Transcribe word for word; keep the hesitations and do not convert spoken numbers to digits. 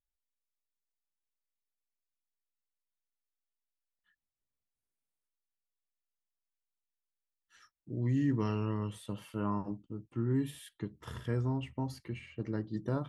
Oui, bah, ça fait un peu plus que treize ans, je pense, que je fais de la guitare.